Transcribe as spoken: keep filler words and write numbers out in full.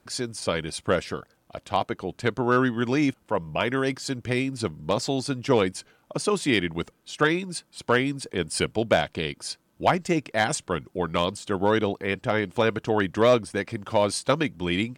and sinus pressure, a topical temporary relief from minor aches and pains of muscles and joints associated with strains, sprains, and simple backaches. Why take aspirin or non-steroidal anti-inflammatory drugs that can cause stomach bleeding